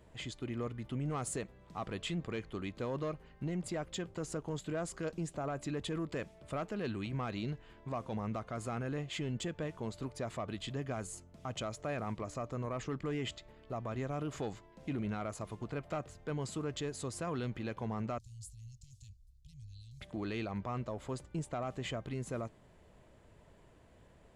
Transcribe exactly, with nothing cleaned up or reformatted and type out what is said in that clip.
șisturilor bituminoase. Apreciind proiectul lui Teodor, nemții acceptă să construiască instalațiile cerute. Fratele lui, Marin, va comanda cazanele și începe construcția fabricii de gaz. Aceasta era amplasată în orașul Ploiești, la bariera Râfov. Iluminarea s-a făcut treptat, pe măsură ce soseau lămpile comandate în străinătate. Primele lămpi cu ulei lampant au fost instalate și aprinse la